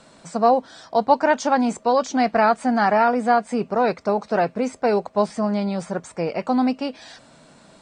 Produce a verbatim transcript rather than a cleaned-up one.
o pokračovaní spoločnej práce na realizácii projektov, ktoré prispejú k posilneniu srbskej ekonomiky